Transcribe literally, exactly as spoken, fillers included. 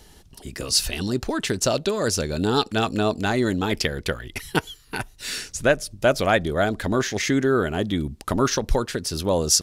He goes, family portraits outdoors. I go, nope, nope, nope. Now you're in my territory. So that's that's what I do. Right? I'm a commercial shooter, and I do commercial portraits as well as